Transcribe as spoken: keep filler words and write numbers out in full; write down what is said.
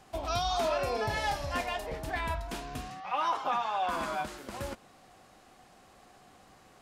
Oh! What is this? I got two traps. Oh!